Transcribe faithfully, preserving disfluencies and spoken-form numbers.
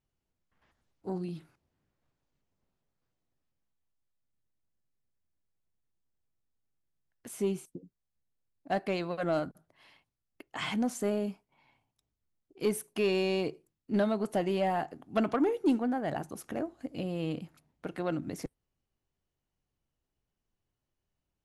Uy, sí, sí. Ok, bueno, ay, no sé. Es que no me gustaría, bueno, por mí ninguna de las dos, creo. Eh, porque, bueno, me